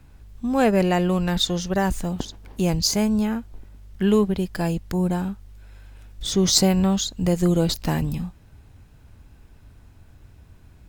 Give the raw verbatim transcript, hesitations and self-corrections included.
Mueve la luna sus brazos y enseña, lúbrica y pura, sus senos de duro estaño.